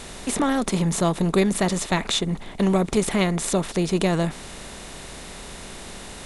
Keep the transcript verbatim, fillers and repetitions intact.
He smiled to himself in grim satisfaction and rubbed his hands softly together.